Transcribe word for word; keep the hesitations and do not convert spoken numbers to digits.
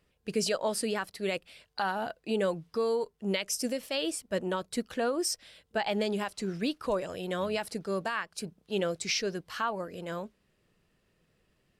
because you also you have to like uh you know go next to the face but not too close, but and then you have to recoil, you know you have to go back to you know to show the power, you know